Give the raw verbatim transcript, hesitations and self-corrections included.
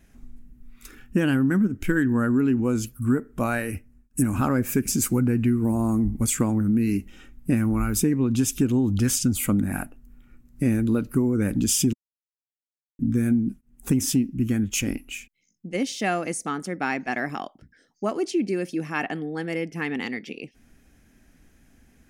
Yeah, and I remember the period where I really was gripped by, you know, how do I fix this? What did I do wrong? What's wrong with me? And when I was able to just get a little distance from that and let go of that and just see, then things began to change. This show is sponsored by BetterHelp. What would you do if you had unlimited time and energy?